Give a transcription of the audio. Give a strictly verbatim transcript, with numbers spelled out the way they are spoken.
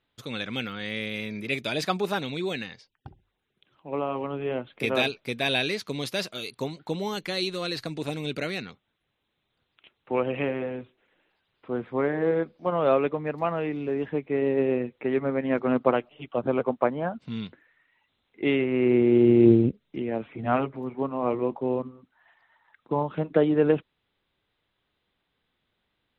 con el hermano en directo. Alex Campuzano, muy buenas. Hola, buenos días. ¿Qué, ¿Qué tal? tal? ¿Qué tal, Alex? ¿Cómo estás? ¿Cómo, cómo ha caído Alex Campuzano en el Praviano? Pues, pues fue, bueno, hablé con mi hermano y le dije que, que yo me venía con él para aquí para hacerle compañía. Mm. Y, y al final, pues bueno, habló con, con gente allí del